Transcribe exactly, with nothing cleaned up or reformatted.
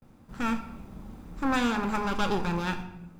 ฮะทำไมอะมันทำอะไรแกอีกแบบเนี้ย